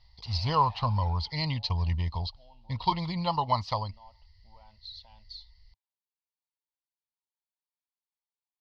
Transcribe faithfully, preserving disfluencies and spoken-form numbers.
zero-turn mowers and utility vehicles, including the number one selling